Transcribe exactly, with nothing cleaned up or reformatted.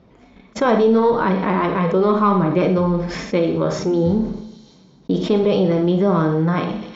So I didn't know, I, I, I don't know how my dad knows say it was me. He came back in the middle of the night